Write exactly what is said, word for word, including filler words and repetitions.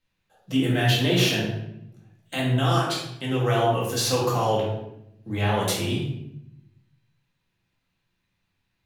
the imagination and not in the realm of the so-called reality,